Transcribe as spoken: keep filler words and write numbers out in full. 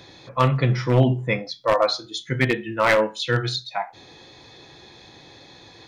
Uncontrolled things brought us a distributed denial of service attack.